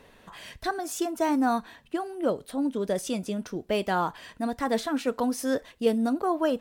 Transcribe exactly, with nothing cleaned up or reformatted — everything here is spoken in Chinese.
他们现在呢拥有充足的现金储备的，那么他的上市公司也能够为